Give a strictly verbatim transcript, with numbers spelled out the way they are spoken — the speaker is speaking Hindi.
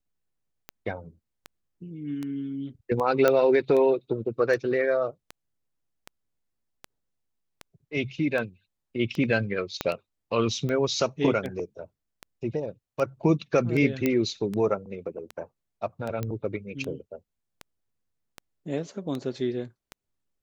क्या हूँ? हम्म, दिमाग लगाओगे तो तुमको पता चलेगा। एक ही रंग, एक ही रंग है उसका, और उसमें वो सबको ठीक है। रंग देता है। ठीक है। पर खुद कभी अरे भी उसको वो रंग नहीं बदलता है। अपना रंग वो कभी नहीं हम्म, छोड़ता। ऐसा कौन सा चीज है?